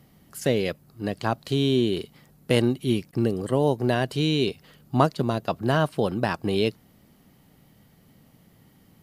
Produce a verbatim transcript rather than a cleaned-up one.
เสพนะครับที่เป็นอีกหนึ่งโรคนะที่มักจะมากับหน้าฝนแบบนี้